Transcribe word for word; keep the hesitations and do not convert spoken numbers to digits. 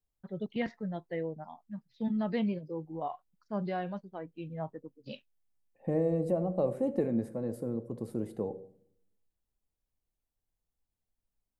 届きやすくなったような、なんかそんな便利な道具はたくさん出会います、最近になって特に。へえ、じゃあなんか増えてるんですかね、そういうことする人。